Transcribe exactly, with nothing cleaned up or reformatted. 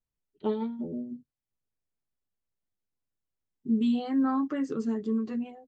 Ah, bien, no, pues, o sea, yo no tenía